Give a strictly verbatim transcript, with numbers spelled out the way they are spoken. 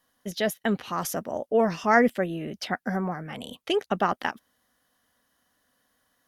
it's just impossible or hard for you to earn more money. Think about that.